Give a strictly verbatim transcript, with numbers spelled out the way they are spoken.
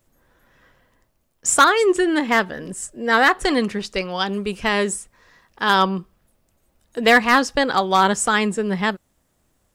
Signs in the heavens. Now that's an interesting one because um, there has been a lot of signs in the heavens.